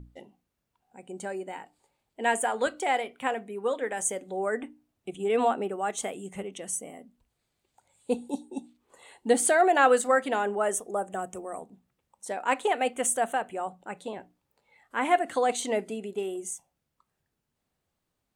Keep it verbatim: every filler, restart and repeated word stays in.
I can tell you that. And as I looked at it, kind of bewildered, I said, Lord, if you didn't want me to watch that, you could have just said. The sermon I was working on was Love Not the World. So I can't make this stuff up, y'all. I can't. I have a collection of D V Ds.